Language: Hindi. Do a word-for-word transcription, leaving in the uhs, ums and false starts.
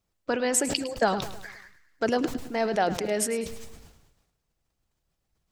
पर वैसा क्यों था? मतलब मैं बताती हूँ ऐसे।